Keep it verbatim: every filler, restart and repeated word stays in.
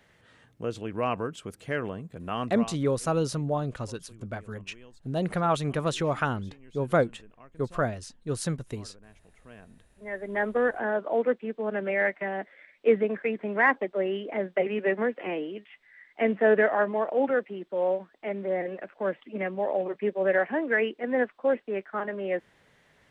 Leslie Roberts with CareLink, a non-profit... Empty your cellars and wine closets of the beverage, and then come out and give us your hand, your vote, your prayers, your sympathies. You know, the number of older people in America is increasing rapidly as baby boomers age, and so there are more older people, and then, of course, you know, more older people that are hungry, and then, of course, the economy is